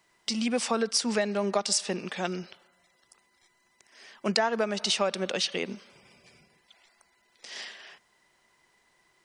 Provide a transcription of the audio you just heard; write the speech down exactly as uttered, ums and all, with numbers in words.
die liebevolle Zuwendung Gottes finden können. Und darüber möchte ich heute mit euch reden.